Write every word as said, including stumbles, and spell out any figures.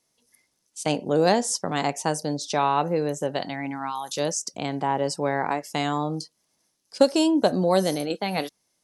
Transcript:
Saint Louis for my ex-husband's job, who is a veterinary neurologist, and that is where I found cooking. But more than anything, I just